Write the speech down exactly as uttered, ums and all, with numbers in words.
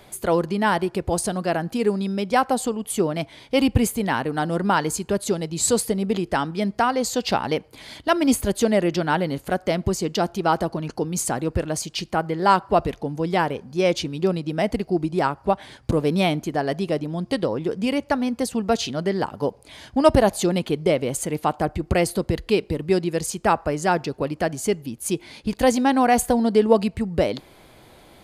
straordinari che possano garantire un'immediata soluzione e ripristinare una normale situazione di sostenibilità ambientale e sociale. L'amministrazione regionale nel frattempo si è già attivata con il commissario per la siccità dell'acqua per convogliare dieci milioni di metri cubi di acqua provenienti dalla diga di Montedoglio direttamente sul bacino del lago. Un'operazione che deve essere fatta al più presto perché per biodiversità, paesaggio e qualità di servizi il Trasimeno resta uno dei luoghi più belli